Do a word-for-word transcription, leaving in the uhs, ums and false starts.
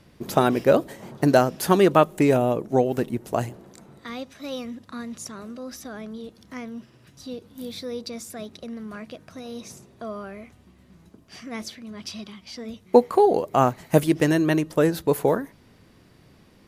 Time ago. And uh, tell me about the uh, role that you play. I play an ensemble, so I'm u- I'm u- usually just like in the marketplace, or that's pretty much it, actually. Well, cool. Uh, have you been in many plays before?